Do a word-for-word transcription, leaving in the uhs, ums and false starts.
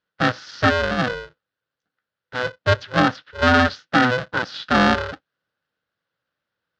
a solo. It was worse than a storm.